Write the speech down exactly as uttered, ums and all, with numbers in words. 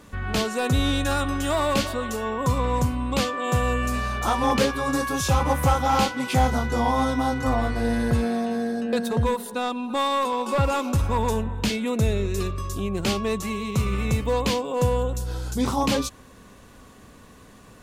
نازنینم یا تو یا من، اما بدون تو شبا فقط میکردم دائما ناله. به تو گفتم باورم کن میونه این همه دیوار، میخوامش